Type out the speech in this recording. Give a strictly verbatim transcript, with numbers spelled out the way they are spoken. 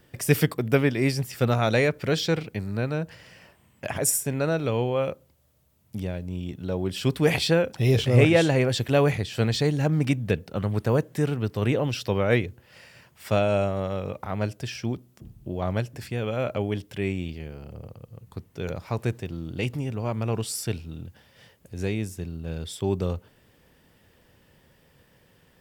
اكسفك قدام الايجنسي، فانا عليا بريشر ان انا حاسس ان انا اللي هو يعني لو الشوت وحشه هي, هي اللي هيبقى شكلها وحش، فانا شايل هم جدا، انا متوتر بطريقه مش طبيعيه. فعملت الشوت وعملت فيها بقى اول تري، كنت حاطط لقيتني اللي هو عمال ارص زي الصودا